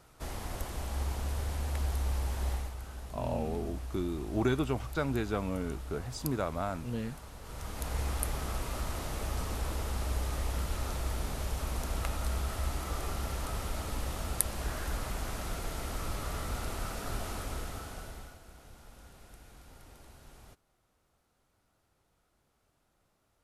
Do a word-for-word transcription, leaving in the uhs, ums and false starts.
어, 그 올해도 좀 확장 재정을 그 했습니다만 네.